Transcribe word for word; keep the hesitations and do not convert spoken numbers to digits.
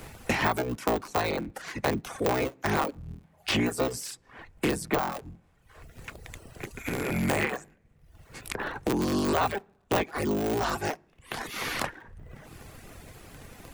have and proclaim and point out Jesus is God. Man, love it. Like, I love it.